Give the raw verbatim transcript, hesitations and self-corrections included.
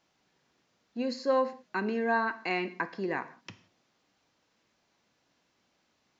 Yusuf, Amirah and Aqilah.